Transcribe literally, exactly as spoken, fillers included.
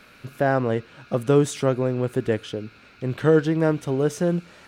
and family of those struggling with addiction, encouraging them to listen